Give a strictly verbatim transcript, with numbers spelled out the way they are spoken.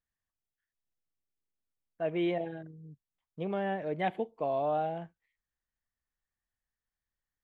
Tại vì à, nhưng mà ở nhà Phúc có